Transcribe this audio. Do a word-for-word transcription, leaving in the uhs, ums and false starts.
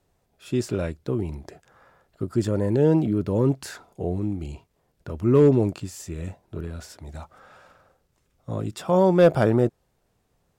She's like the wind. 그 전에는 You don't own me. The Blow Monkeys의 노래였습니다. 어, 이 처음에 발매